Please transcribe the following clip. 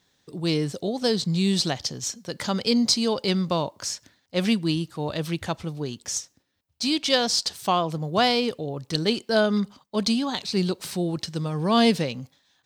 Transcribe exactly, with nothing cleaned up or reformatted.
with all those newsletters that come into your inbox every week or every couple of weeks? Do you just file them away or delete them, or do you actually look forward to them arriving